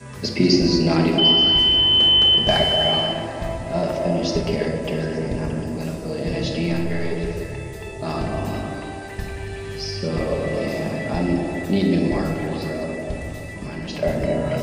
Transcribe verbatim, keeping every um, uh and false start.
This piece is not even the background. Uh, finish the character, and I'm gonna put N S G under it. Um, so yeah, I need new markers. Uh, I'm starting to run.